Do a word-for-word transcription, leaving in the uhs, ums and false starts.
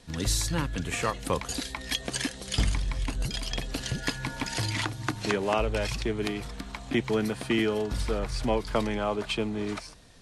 They snap into sharp focus. See a lot of activity, people in the fields, uh, smoke coming out of the chimneys.